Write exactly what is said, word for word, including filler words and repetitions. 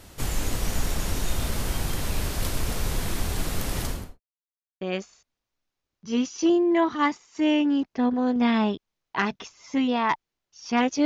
です。地震の発生に伴い、空き巣や車上